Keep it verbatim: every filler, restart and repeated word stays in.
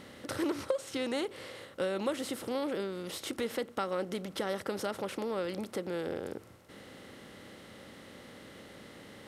Très non mentionné. Euh, moi, je suis vraiment euh, stupéfaite par un début de carrière comme ça. Franchement, euh, limite, elle me...